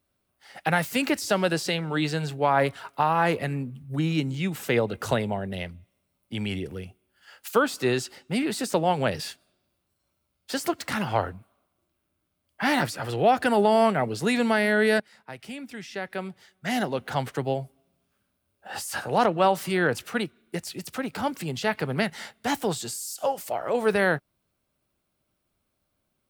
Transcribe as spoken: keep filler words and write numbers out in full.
And I think it's some of the same reasons why I and we and you fail to claim our name immediately. First is, maybe it was just a long ways. It just looked kind of hard. Right? I was, I was walking along, I was leaving my area, I came through Shechem, man, it looked comfortable. There's a lot of wealth here, it's pretty, it's, it's pretty comfy in Shechem, and man, Bethel's just so far over there.